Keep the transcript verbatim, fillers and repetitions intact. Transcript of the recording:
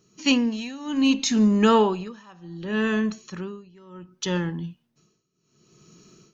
Everything you need to know you have learned through your journey.